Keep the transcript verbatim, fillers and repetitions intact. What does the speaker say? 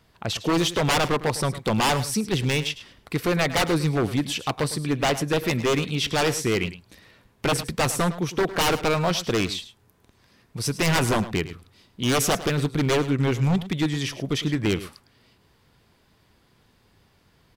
As coisas tomaram a proporção que tomaram simplesmente porque foi negado aos envolvidos a possibilidade de se defenderem e esclarecerem. Precipitação que custou caro para nós três. Você tem razão, Pedro. E esse é apenas o primeiro dos meus muitos pedidos de desculpas que lhe devo.